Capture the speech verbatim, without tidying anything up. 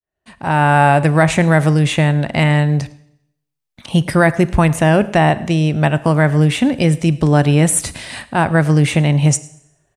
uh, the Russian Revolution, and he correctly points out that the medical revolution is the bloodiest uh, revolution in history.